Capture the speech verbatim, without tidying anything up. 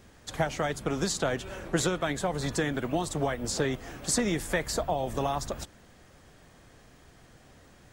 Cash rates, but at this stage, Reserve Bank's obviously deemed that it wants to wait and see to see the effects of the last